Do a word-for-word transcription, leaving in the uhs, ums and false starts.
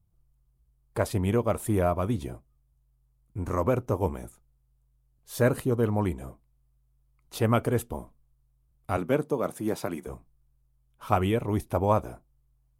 Casimiro García Abadillo, Roberto Gómez, Sergio del Molino, Chema Crespo, Alberto García Salido, Javier Ruiz Taboada,